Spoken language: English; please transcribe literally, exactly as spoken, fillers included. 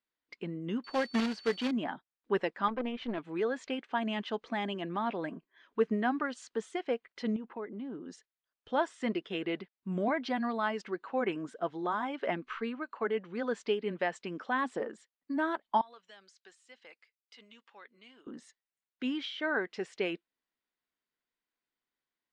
in Newport News, Virginia, with a combination of real estate financial planning and modeling with numbers specific to Newport News, plus syndicated, more generalized recordings of live and pre-recorded real estate investing classes, not all of them specific to Newport News. Be sure to stay